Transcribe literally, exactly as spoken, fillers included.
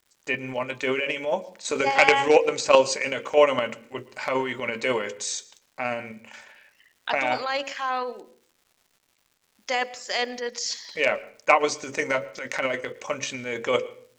didn't want to do it anymore. So they yeah. kind of wrote themselves in a corner and went, well, how are we going to do it? And uh, I don't like how Debs ended. Yeah, that was the thing that kind of like a punch in the gut